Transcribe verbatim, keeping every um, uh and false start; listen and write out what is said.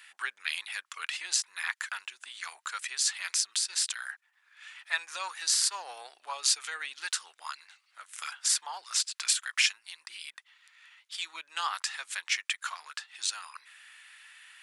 Bridmain had put his neck under the yoke of his handsome sister, and though his soul was a very little one, of the smallest description indeed, he would not have ventured to call it his own.